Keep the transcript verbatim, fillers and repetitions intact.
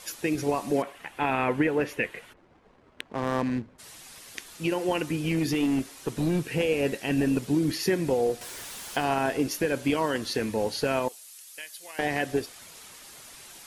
things a lot more uh, realistic. Um, you don't want to be using the blue pad and then the blue symbol uh, instead of the orange symbol. So that's why I had this